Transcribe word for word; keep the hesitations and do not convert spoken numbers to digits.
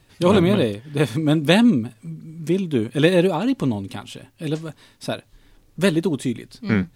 Jag håller med men, dig. Det, men vem vill du? Eller är du arg på någon kanske? Eller så här, väldigt otydligt. Mm.